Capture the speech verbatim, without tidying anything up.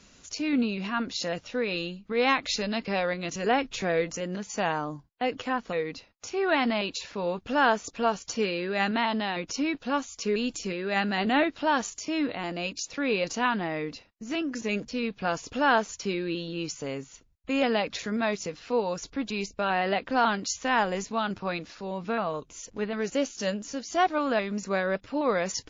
two New Hampshire three, reaction occurring at electrodes in the cell. At cathode, two N H four plus plus two M n O two plus two E two M n O plus two N H three. At anode, zinc zinc two plus plus two E uses. The electromotive force produced by a Leclanche cell is one point four volts, with a resistance of several ohms where a porous